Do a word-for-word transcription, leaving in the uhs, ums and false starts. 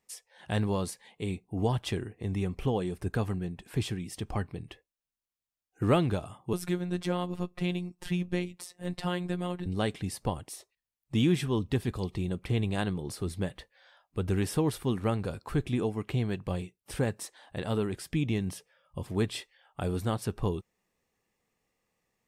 and was a watcher in the employ of the government fisheries department. Ranga was given the job of obtaining three baits and tying them out in likely spots. The usual difficulty in obtaining animals was met, but the resourceful Ranga quickly overcame it by threats and other expedients of which I was not supposed